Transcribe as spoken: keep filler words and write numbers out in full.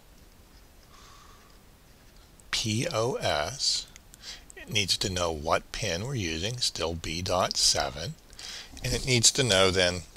P O S. It needs to know what pin we're using, still B dot seven. And it needs to know then